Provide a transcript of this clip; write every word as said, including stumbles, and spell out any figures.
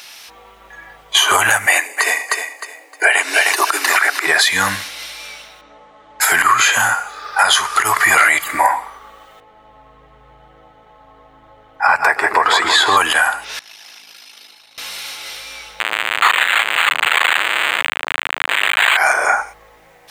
Solamente permito que mi respiración fluya a su propio ritmo, hasta que por sí sola